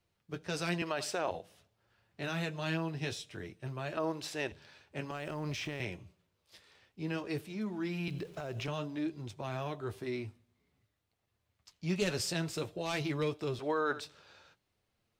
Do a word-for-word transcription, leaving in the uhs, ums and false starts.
because I knew myself. And I had my own history and my own sin and my own shame. You know, if you read uh, John Newton's biography, you get a sense of why he wrote those words.